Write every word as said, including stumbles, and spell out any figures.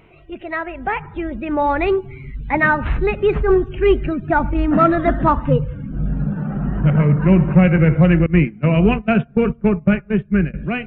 You can have it back Tuesday morning, and I'll slip you some treacle toffee in one of the pockets. Oh, don't try to be funny with me. No, I want that sports coat back this minute, right